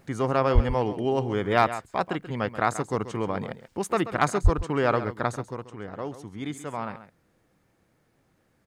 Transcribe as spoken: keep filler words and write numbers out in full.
Tí zohrávajú nemalú úlohu, je viac. Patrí k nim aj krasokorčuľovanie. Postavy krasokorčuliarok a krasokorčuliarov sú vyrysované.